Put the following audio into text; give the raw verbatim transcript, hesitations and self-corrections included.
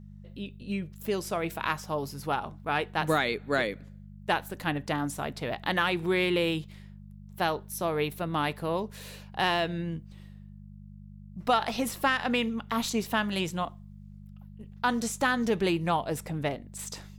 you, you feel sorry for assholes as well, right? That's right, right. That's the kind of downside to it. And I really felt sorry for Michael. Um, but his fa- I mean, Ashley's family is not, understandably not as convinced.